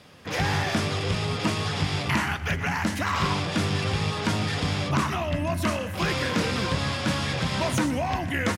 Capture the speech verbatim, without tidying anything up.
I know what you're thinking, but you won't get